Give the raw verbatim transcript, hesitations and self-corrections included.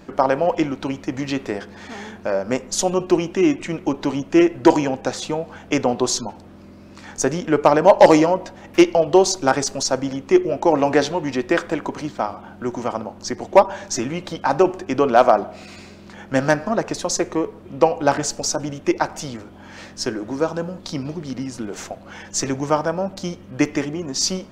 Le Parlement est l'autorité budgétaire, euh, mais son autorité est une autorité d'orientation et d'endossement. C'est-à-dire le Parlement oriente et endosse la responsabilité ou encore l'engagement budgétaire tel que pris par le gouvernement. C'est pourquoi c'est lui qui adopte et donne l'aval. Mais maintenant, la question c'est que dans la responsabilité active, c'est le gouvernement qui mobilise le fonds. C'est le gouvernement qui détermine si